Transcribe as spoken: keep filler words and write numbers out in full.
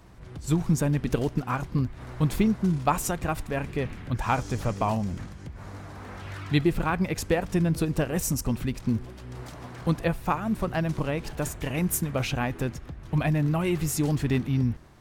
suchen seine bedrohten Arten und finden Wasserkraftwerke und harte Verbauungen. Wir befragen Expertinnen zu Interessenskonflikten und erfahren von einem Projekt, das Grenzen überschreitet, um eine neue Vision für den Inn